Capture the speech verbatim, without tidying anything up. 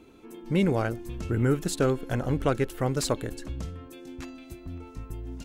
Meanwhile, remove the stove and unplug it from the socket.